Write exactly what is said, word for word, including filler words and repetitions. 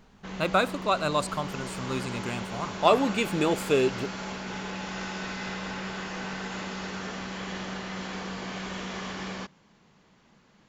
They both look like they lost confidence from losing a grand final. I will give Milford...